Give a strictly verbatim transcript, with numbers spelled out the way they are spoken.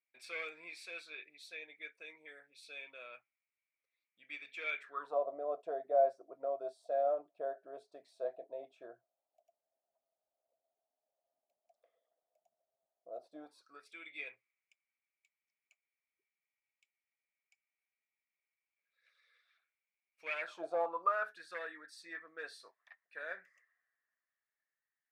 And so and he says it, he's saying a good thing here. He's saying, uh, you be the judge. Where's all the military guys that would know this sound, characteristic, second nature? Let's do it. Let's do it again. Flashes on the left is all you would see of a missile. Okay?